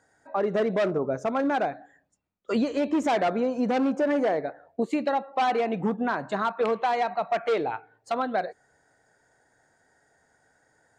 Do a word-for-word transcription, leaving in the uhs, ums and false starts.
और इधर ही बंद होगा, समझ में आ रहा है। तो ये एक ही साइड, अब ये इधर नीचे नहीं जाएगा। उसी तरफ पैर यानी घुटना जहां पे होता है आपका पटेला, समझ में आ रहा है।